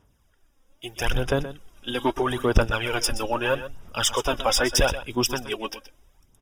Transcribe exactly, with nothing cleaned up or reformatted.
Interneten, leku publikoetan nabigatzen dugunean, askotan pasahitza ikusten digute.